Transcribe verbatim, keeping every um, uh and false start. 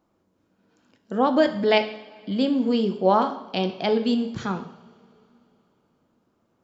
Robert Black Lim Hwee Hua and Alvin Pang